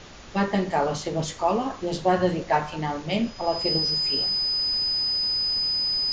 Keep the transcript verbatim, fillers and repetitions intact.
Va tancar la seva escola i es va dedicar finalment a la filosofia.